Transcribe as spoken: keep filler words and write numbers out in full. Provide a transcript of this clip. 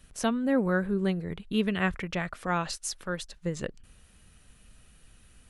Some there were who lingered even after Jack Frost's first visit.